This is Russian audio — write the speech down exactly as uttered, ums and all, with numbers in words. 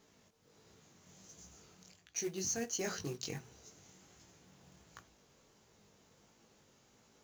чудеса техники